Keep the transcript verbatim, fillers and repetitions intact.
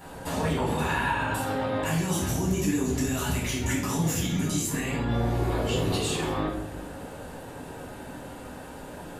Voyons voir. Alors prenez de la hauteur avec les plus grands films Disney. J'en étais sûr.